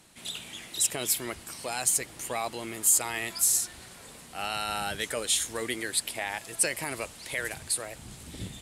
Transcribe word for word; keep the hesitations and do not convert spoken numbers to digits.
This comes from a classic problem in science. Uh, they call it Schrodinger's cat. It's a kind of a paradox, right?